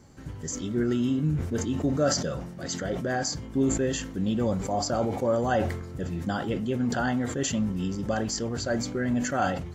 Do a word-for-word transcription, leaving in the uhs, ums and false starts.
is eagerly eaten with equal gusto by striped bass, bluefish, bonito, and false albacore alike. If you've not yet given tying or fishing the Easy Body Silverside Spearing a try,